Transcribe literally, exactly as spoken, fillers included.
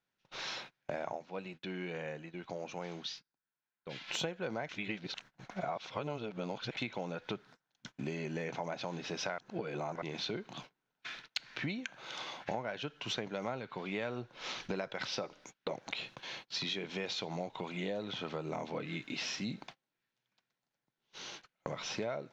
Euh, on voit les deux, euh, les deux conjoints aussi. Donc, tout simplement, Afra nous a vérifié qu'on a toutes les, les informations nécessaires pour l'entrée, bien sûr. Puis, on rajoute tout simplement le courriel de la personne. Donc, si je vais sur mon courriel, je vais l'envoyer ici. Commercial,